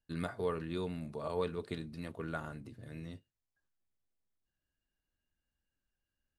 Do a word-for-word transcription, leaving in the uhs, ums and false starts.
المحور اليوم بقى هو الوكيل الدنيا كلها عندي، فاهمني؟